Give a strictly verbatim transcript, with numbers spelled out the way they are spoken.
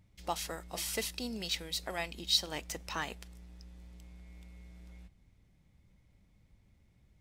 buffer of fifteen meters around each selected pipe.